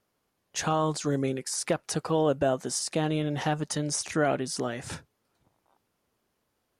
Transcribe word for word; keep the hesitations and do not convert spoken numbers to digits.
Charles remained skeptical about the Scanian inhabitants throughout his life.